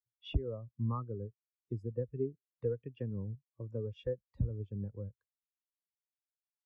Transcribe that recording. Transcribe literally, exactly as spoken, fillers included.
Shira Margalit is the Deputy Director General of the Reshet Television Network.